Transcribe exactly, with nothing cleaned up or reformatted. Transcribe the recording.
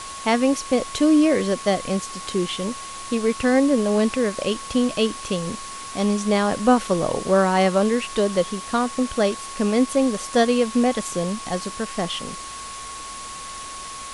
Having spent two years at that institution, he returned in the winter of eighteen eighteen, and is now at Buffalo, where I have understood that he contemplates commencing the study of medicine as a profession.